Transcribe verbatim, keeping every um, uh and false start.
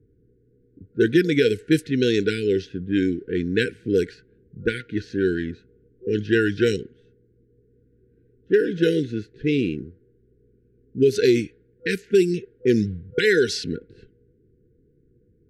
they're getting together fifty million dollars to do a Netflix docuseries on Jerry Jones. Jerry Jones's team was a effing embarrassment